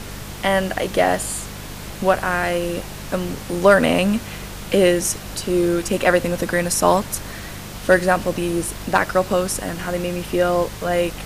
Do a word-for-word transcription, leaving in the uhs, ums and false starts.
And I guess what I am learning is to take everything with a grain of salt. For example, these That Girl posts and how they made me feel like